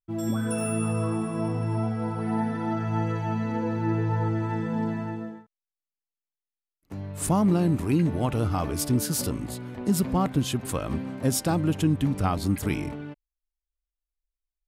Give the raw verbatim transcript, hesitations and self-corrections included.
Farmland Rainwater Harvesting Systems is a partnership firm established in two thousand three.